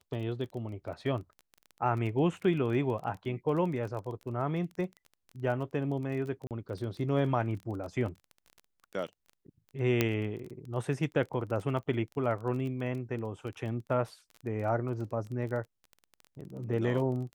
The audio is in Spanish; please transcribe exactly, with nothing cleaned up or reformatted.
medios de comunicación. A mi gusto, y lo digo, aquí en Colombia desafortunadamente ya no tenemos medios de comunicación sino de manipulación. Claro. Eh, no sé si te acordás una película Running Man de los ochentas de Arnold Schwarzenegger, donde él era No. un,